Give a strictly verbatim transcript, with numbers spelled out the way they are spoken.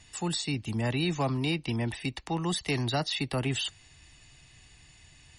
folo sy dimy arivo amin'ny dimy amby fitopolo sy telonjato sy fito arivo.